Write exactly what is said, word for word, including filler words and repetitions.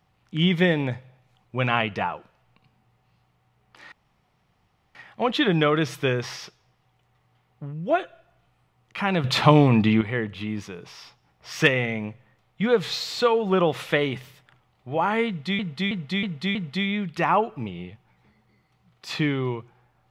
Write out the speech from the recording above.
even when I doubt. I want you to notice this. What kind of tone do you hear Jesus saying, "You have so little faith. Why do, do, do, do, do you doubt me?" to